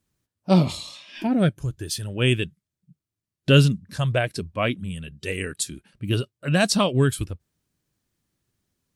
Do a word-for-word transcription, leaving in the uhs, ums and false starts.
oh, how do I put this in a way that doesn't come back to bite me in a day or two? Because that's how it works with a